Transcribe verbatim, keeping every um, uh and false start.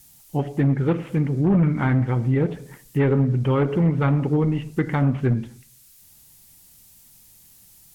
Auf dem Griff sind Runen eingraviert, deren Bedeutung Sandro nicht bekannt sind.